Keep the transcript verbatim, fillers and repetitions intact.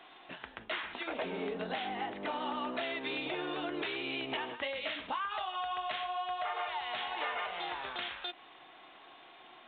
You hear the last call, baby, you and me, now stay in power.